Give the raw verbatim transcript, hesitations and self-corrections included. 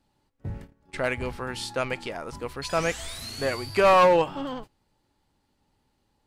Try to go for her stomach. Yeah, let's go for her stomach. There we go.